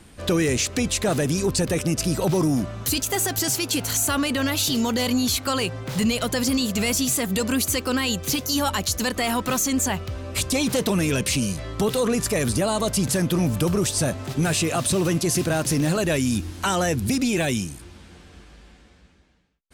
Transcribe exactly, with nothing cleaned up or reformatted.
To je špička ve výuce technických oborů. Přijďte se přesvědčit sami do naší moderní školy. Dny otevřených dveří se v Dobrušce konají třetího a čtvrtého prosince. Chtějte to nejlepší. Podorlické vzdělávací centrum v Dobrušce. Naši absolventi si práci nehledají, ale vybírají.